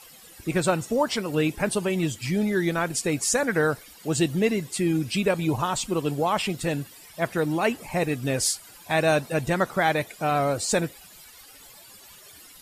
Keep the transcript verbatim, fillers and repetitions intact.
because unfortunately, Pennsylvania's junior United States Senator was admitted to G W Hospital in Washington after lightheadedness at a, a Democratic uh, Senate